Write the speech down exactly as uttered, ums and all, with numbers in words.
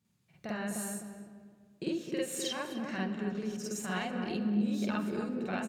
dass ich es schaffen kann, glücklich zu sein und eben nicht auf irgendwas